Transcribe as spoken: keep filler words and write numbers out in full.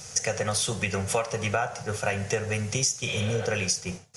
Scatenò subito un forte dibattito fra interventisti e neutralisti.